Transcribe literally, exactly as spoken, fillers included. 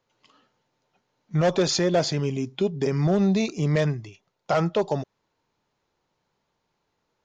Nótese la similitud de Mundi y Mendi, tanto como